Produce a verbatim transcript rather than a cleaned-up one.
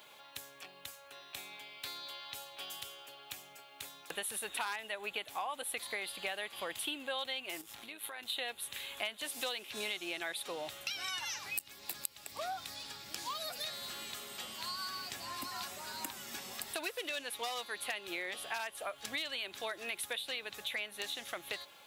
This is a time that we get all the sixth graders together for team building and new friendships and just building community in our school. So we've been doing this well over ten years. Uh, it's really important, especially with the transition from fifth